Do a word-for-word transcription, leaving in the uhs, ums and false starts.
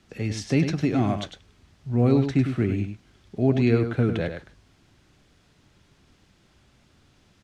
a state-of-the-art, royalty-free audio codec.